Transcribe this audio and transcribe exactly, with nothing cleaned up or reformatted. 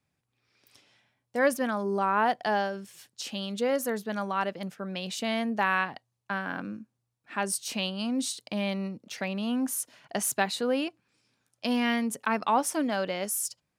There has been a lot of changes. There's been a lot of information that um, has changed in trainings, especially. And I've also noticed